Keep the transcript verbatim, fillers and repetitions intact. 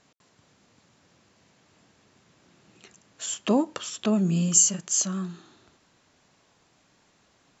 стоп сто месяца